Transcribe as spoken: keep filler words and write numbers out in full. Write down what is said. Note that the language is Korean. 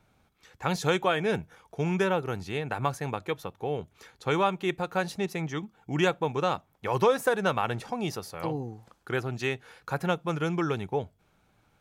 당시 저희 과에는 공대라 그런지 남학생밖에 없었고 저희와 함께 입학한 신입생 중 우리 학번보다 여덟 살이나 많은 형이 있었어요. 오. 그래서인지 같은 학번들은 물론이고